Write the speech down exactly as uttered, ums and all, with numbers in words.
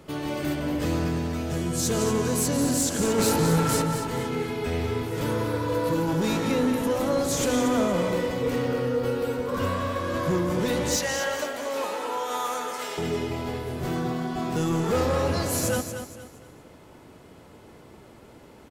So this is Christmas for weak and for strong, for rich and the poor. The road is so